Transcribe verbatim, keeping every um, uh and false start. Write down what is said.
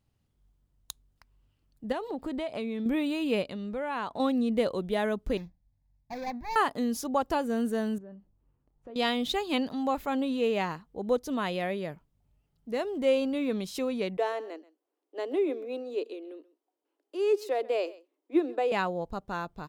Da muku dɛ anwummere yi yɛ mberɛ a ɔnyi dɛ obiara pue. Ɛyɛ bere a nsu bɔtɔ dzendzendzen. Sɛ yɛanhwɛ hɛn mbɔfra no yie a, wobotum ayareyare. Dɛm da yi ne wiemhyew yɛ duanan, na ne wiemnwin yɛ enum. Eyi kyerɛ dɛ wim bɛyɛ awɔw papaapa.